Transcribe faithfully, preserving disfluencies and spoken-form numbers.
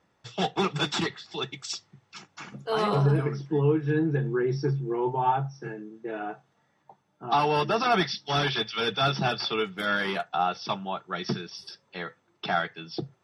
All of the chick flicks. Uh, they have explosions and racist robots and... Uh, uh, oh, well, it doesn't have explosions, but it does have sort of very uh, somewhat racist er- characters.